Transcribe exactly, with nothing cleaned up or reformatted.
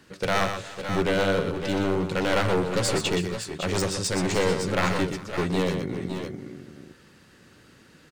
která bude týmu trenéra Holoubka svědčit a že zase se může vrátit klidně